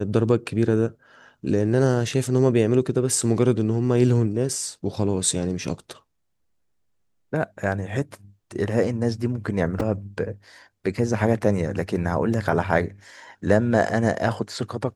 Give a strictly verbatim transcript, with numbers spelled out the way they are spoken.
الضربة الكبيرة ده، لان انا شايف ان هما بيعملوا كده بس مجرد ان هما يلهوا الناس وخلاص، يعني مش اكتر. لا يعني حتة إلهاء الناس دي ممكن يعملوها ب... بكذا حاجة تانية، لكن هقول لك على حاجة. لما أنا آخد ثقتك